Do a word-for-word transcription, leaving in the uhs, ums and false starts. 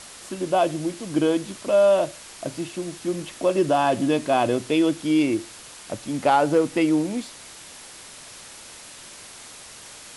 facilidade muito grande para assistir um filme de qualidade, né, cara? Eu tenho aqui, aqui em casa eu tenho uns